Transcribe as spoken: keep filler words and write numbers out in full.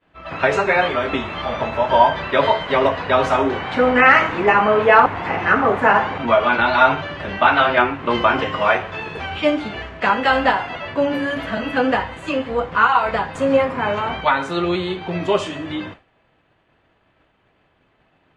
喺新嘅一年裏邊，紅紅火火，有福有樂有守護。長牙而鬧無憂，齊下無實。穩穩安安，藤班安陽，龍班結塊。身體杠杠的，工資蹭蹭的，幸福嗷嗷的。新年快樂，萬事如意，工作順利。